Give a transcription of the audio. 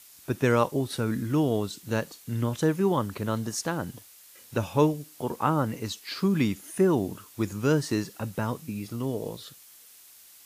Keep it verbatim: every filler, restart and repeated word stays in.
But there are also laws that not everyone can understand. The whole Quran is truly filled with verses about these laws.